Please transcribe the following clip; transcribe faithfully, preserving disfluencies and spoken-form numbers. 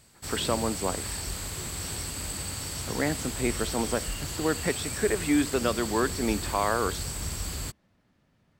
for someone's life. A ransom paid for someone's life. That's the word pitched. It could have used another word to mean tar or